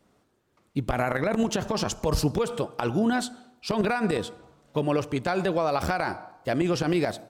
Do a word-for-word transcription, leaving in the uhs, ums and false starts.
Y para arreglar muchas cosas, por supuesto, algunas son grandes, como el Hospital de Guadalajara, que amigos y amigas,